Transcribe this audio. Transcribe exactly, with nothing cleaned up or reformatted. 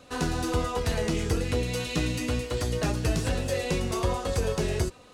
How can you believe that there's anything more to this?